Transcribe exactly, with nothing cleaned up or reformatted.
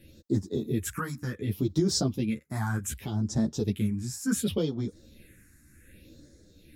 it, it, it's great that if we do something, it adds content to the game. This, this is the way we